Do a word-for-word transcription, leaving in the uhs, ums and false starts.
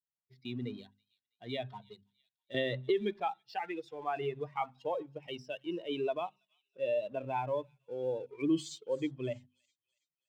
iftiiminaya ayaa qaadeen ee imika shacbiga Soomaaliyeed waxa soo infaxaysa in ay laba dharaarood oo culus oo dhib leh